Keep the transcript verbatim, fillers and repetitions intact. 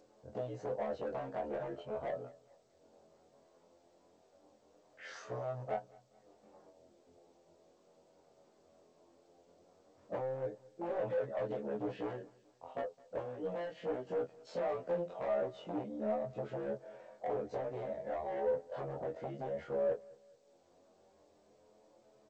第一次滑雪，但感觉还是挺好的，双板。呃，因为我没有了解过，就是好，呃，应该是就像跟团去一样，就是会有教练，然后他们会推荐说。